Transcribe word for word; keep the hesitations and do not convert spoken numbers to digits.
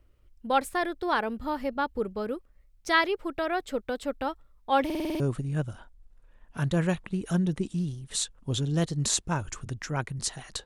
ବର୍ଷାଋତୁ ଆରମ୍ଭ ହେବା ପୂର୍ବରୁ ଚାରି ଫୁଟର ଛୋଟ ଛୋଟ ଅଢ଼େ over the other, and directly under the eaves was a leaden spout with a dragon's head.